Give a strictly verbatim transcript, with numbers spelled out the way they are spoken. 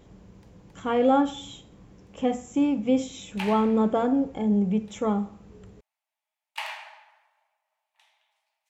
Kailash Kasiviswanathan and Vedre